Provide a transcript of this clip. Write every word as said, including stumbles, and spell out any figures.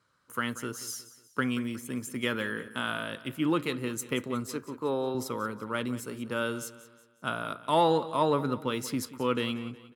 Francis bringing these things together. Uh, if you look at his papal encyclicals or the writings that he does, uh, all all over the place, he's quoting